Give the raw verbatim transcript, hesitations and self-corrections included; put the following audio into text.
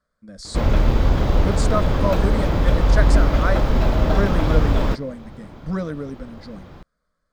this. So, good stuff for Call of Duty, and, and it checks out. I'm really, really enjoying the game. Really, really been enjoying it.